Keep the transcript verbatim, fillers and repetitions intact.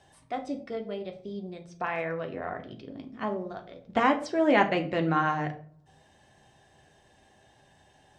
That's a good way to feed and inspire what you're already doing. I love it. That's really, I think, been my